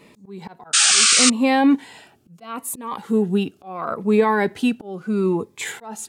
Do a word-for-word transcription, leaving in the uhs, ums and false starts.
we have our hope in him. That's not who we are. We are a people who trust